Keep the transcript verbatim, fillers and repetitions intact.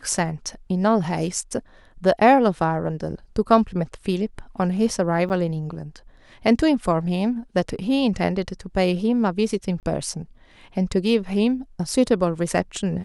sent, in all haste, the Earl of Arundel to compliment Philip on his arrival in England, and to inform him that he intended to pay him a visit in person, and to give him a suitable reception